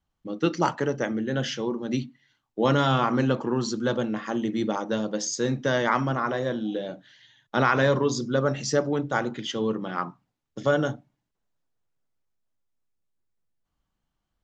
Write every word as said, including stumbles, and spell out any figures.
ما تطلع كده تعمل لنا الشاورما دي، وأنا أعمل لك الرز بلبن نحلي بيه بعدها، بس أنت يا عم أنا عليّا ال أنا عليّا الرز بلبن حساب وأنت عليك الشاورما يا عم، اتفقنا؟